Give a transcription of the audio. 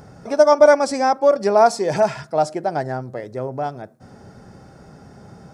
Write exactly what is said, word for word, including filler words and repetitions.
Kita compare sama Singapura, jelas ya kelas kita nggak nyampe, jauh banget.